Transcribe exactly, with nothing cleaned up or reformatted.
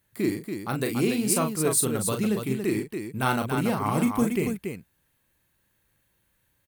அந்த AI software சொன்ன பதில கேட்டு நான் அப்படியே ஆடி போயிட்டேன்.